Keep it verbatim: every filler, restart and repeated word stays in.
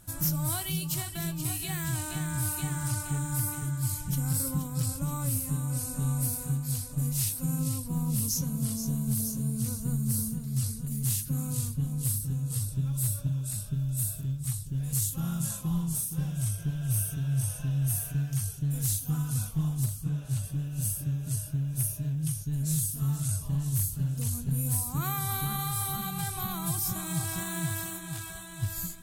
زاری که به میگن کربلای عشق ما حسین عشق دنیا